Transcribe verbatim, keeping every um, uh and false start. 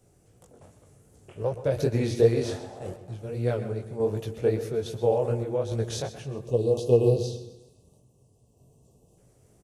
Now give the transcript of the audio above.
A lot better these days. He was very young when he came over to play first of all, and he was an exceptional player, still is.